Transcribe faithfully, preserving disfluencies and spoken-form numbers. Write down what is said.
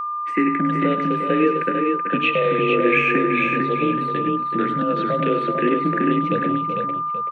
Все рекомендации Совета, включая его решения и резолюции, должны рассматриваться третьим комитетом.